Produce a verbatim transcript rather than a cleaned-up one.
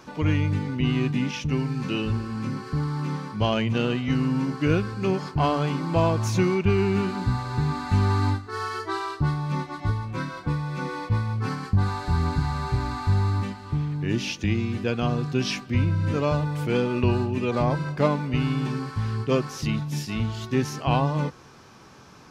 bring mir die Stunden meiner Jugend noch einmal zurück. Es steht ein altes Spinnrad verloren am Kamin, dort sitz ich des Abends